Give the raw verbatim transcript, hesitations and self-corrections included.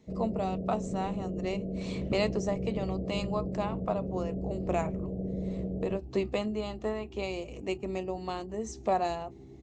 comprar el pasaje, Andrés. Mira, tú sabes que yo no tengo acá para poder comprarlo, pero estoy pendiente de que, de que me lo mandes para,